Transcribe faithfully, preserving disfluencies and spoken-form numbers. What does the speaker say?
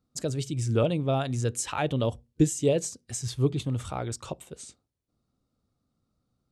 ein ganz wichtiges Learning war in dieser Zeit und auch bis jetzt, es ist wirklich nur eine Frage des Kopfes.